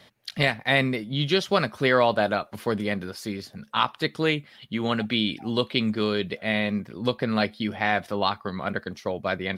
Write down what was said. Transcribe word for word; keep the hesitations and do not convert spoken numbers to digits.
Yeah, and you just want to clear all that up before the end of the season. Optically, you want to be looking good and looking like you have the locker room under control by the end